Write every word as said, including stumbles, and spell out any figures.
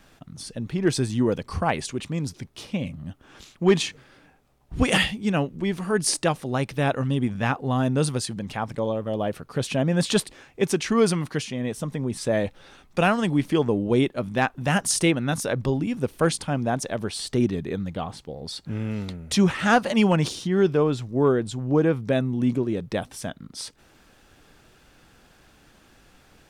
And Peter says, you are the Christ, which means the king, which, we, you know, we've heard stuff like that, or maybe that line. Those of us who've been Catholic all of our life or Christian, I mean, it's just, it's a truism of Christianity. It's something we say, but I don't think we feel the weight of that, that statement. That's, I believe, the first time that's ever stated in the Gospels. Mm. To have anyone hear those words would have been legally a death sentence.